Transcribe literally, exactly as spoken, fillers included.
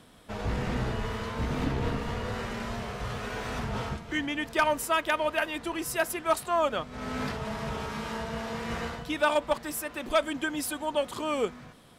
une minute quarante-cinq avant dernier tour ici à Silverstone. Qui va remporter cette épreuve? Une demi-seconde entre eux.